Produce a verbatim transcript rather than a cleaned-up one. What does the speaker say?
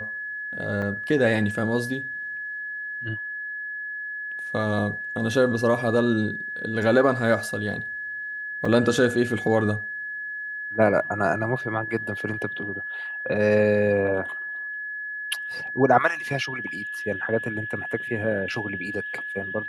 آه كده يعني، فاهم قصدي؟ مم. فانا شايف بصراحة ده ال- اللي غالبا هيحصل يعني. ولا انت شايف ايه في الحوار ده؟ لا لا، انا انا موافق معاك جدا في اللي انت بتقوله ده. أه والاعمال اللي فيها شغل بالايد، يعني الحاجات اللي انت محتاج فيها شغل بايدك، فاهم برضه.